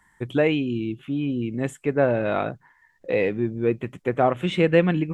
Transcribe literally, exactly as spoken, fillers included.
بتلاقي في ناس كده، آه، ب- ب- انت انت تعرفيش هي دايما ليج